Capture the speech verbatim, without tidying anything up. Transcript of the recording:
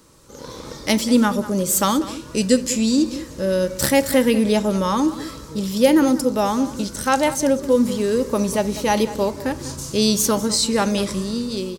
infiniment reconnaissants. Et depuis, euh, très très régulièrement, ils viennent à Montauban, ils traversent le pont vieux, comme ils avaient fait à l'époque, et ils sont reçus à mairie. Et...